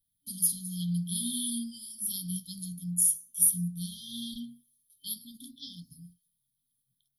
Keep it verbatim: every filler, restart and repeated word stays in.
eles fazem amiguinhos, e aí de repente tem que se, que se mudar, é complicado.